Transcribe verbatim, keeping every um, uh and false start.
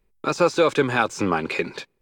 Was hast du auf dem Herzen, mein Kind?